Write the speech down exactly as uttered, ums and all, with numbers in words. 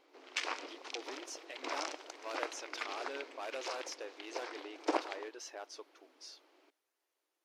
Die Provinz Enga war der zentrale, beiderseits der Weser gelegene Teil des Herzogtums.